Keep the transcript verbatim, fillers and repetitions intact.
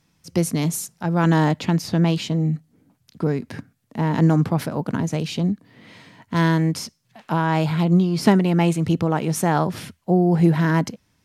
business. I run a transformation group, uh, a non-profit organisation, and I had knew so many amazing people like yourself, all who had